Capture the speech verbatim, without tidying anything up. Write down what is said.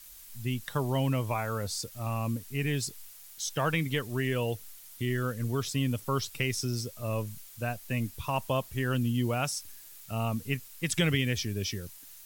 the coronavirus. Um, it is starting to get real here, and we're seeing the first cases of that thing pop up here in the U S. Um, it, it's going to be an issue this year.